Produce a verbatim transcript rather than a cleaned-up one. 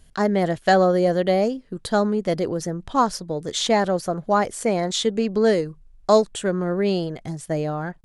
I met a fellow the other day who told me that it was impossible that shadows on white sand should be blue, ultramarine as they are.